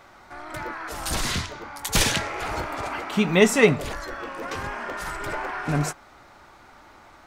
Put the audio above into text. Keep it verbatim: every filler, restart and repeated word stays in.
I keep missing. And I'm